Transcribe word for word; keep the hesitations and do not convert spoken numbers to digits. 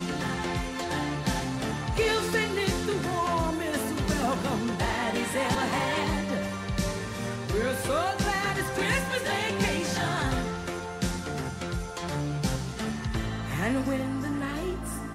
Gives beneath the warmest welcome that he's ever had. We're so glad it's Christmas vacation. And when the nights